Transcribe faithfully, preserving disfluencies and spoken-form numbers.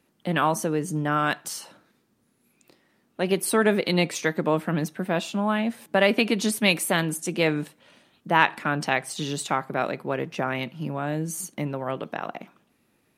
and also is not, like, it's sort of inextricable from his professional life. But I think it just makes sense to give that context to just talk about, like, what a giant he was in the world of ballet.